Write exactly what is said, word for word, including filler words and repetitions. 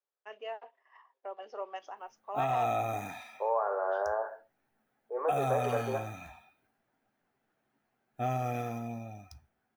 dia romance-romance anak sekolah. Uh, oh alah. Memang ceritanya gimana sih? Ah.